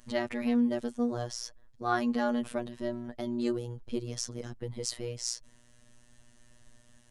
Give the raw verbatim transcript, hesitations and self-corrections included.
after him nevertheless, lying down in front of him and mewing piteously up in his face.